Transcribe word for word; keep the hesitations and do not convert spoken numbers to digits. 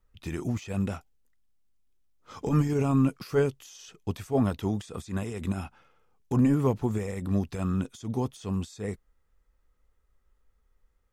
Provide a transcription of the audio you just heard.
till det okända. Om hur han sköts och tillfångatogs av sina egna och nu var på väg mot en så gott som säker